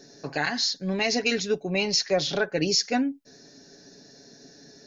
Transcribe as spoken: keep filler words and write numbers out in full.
En tal cas, només aquells documents que es requerisquen